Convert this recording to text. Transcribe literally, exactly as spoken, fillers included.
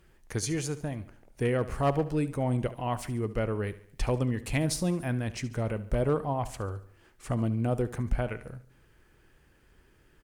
Because here's the thing. They are probably going to offer you a better rate. Tell them you're canceling and that you got a better offer from another competitor.